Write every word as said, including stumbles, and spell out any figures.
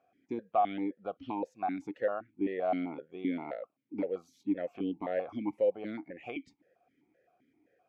did by the Pulse Massacre, the uh, the uh, that was you know fueled by homophobia and hate.